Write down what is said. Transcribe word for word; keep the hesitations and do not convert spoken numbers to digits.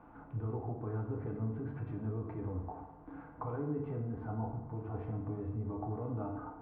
do ruchu pojazdów jadących z przeciwnego kierunku. Kolejny ciemny samochód porusza się po jezdni wokół ronda,